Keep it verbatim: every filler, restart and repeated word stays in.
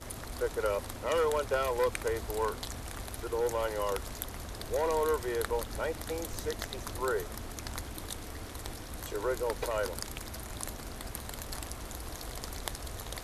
Pick it up. I already went down, looked, paid for it, did the whole nine yards. One owner vehicle, nineteen sixty-three. It's the original title.